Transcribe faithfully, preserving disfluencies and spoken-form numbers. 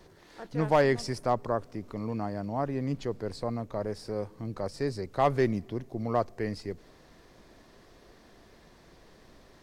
Nu va exista practic în luna ianuarie nicio persoană care să încaseze ca venituri, cumulat pensie